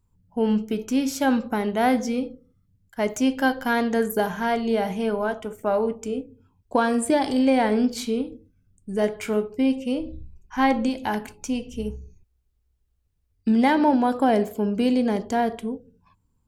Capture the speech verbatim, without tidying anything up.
humpitisha mpandaji katika kanda za hali ya hewa tofauti kuanzia ile ya nchi za tropiki hadi Aktiki. Mnamo mwaka wa elfu mbili na tatu,